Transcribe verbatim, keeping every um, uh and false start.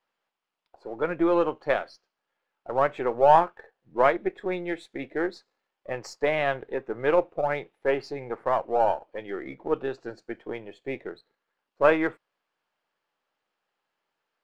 So we're going to do a little test. I want you to walk right between your speakers and stand at the middle point facing the front wall, and your equal distance between your speakers. Play your